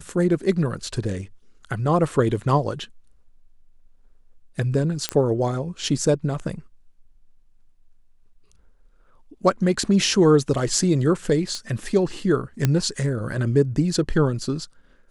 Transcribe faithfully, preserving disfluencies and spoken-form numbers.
afraid of ignorance today. I'm not afraid of knowledge." And then, as for a while, she said nothing. "What makes me sure is that I see in your face and feel here, in this air and amid these appearances,